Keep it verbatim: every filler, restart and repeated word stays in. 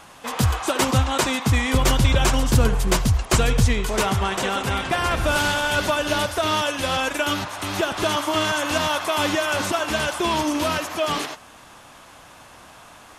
Saludan a Titi, vamos a tirar un selfie. Soy Chi por la mañana, café por la tarde, ram. Ya estamos en la calle, sale tu balcón.